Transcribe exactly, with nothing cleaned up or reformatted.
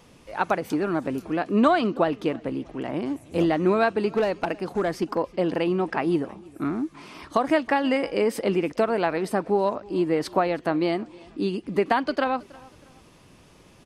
Ha aparecido en una película, no en cualquier película, ¿eh? En la nueva película de Parque Jurásico, El Reino Caído. ¿eh? Jorge Alcalde es el director de la revista Quo y de Esquire también, y de tanto trabajo